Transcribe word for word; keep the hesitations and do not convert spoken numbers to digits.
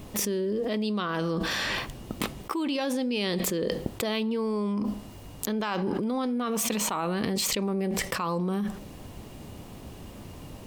animado. Curiosamente, tenho andado, não ando nada estressada, ando extremamente calma.